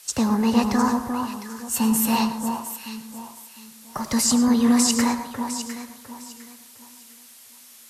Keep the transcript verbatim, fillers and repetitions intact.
しておめでとう、先生。今年もよろしく。